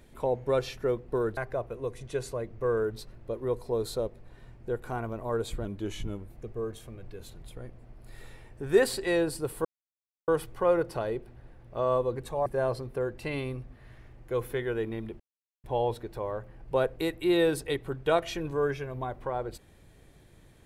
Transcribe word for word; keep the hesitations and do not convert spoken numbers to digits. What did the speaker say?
called brushstroke birds. Back up, it looks just like birds, but real close up, they're kind of an artist's rendition of the birds from a distance, right? This is the first, first prototype of a guitar two thousand thirteen. Go figure, they named it Paul's guitar. But it is a production version of my private